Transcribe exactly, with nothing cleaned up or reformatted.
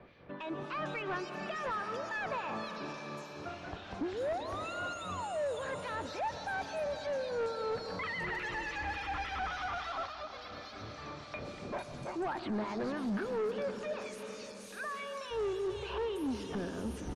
And everyone's gonna love it! Woo! What does this button do? What manner of ghoul is this? My name's Hazel.